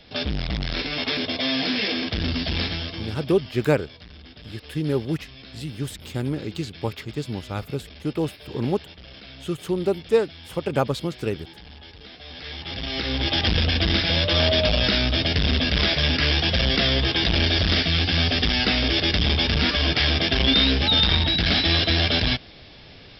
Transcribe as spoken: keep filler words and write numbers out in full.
مےٚ ہا دوٚد جگر یُتھُے مےٚ وُچھ زِ یُس کھٮ۪ن مےٚ أکس بۄچھِ ہتِس مسٲفرس کیُت اوس اوٚنمت سُہ ژھُنتن تہٕ ژھۄٹہٕ ڈبس منٛز ترٛٲوتھ۔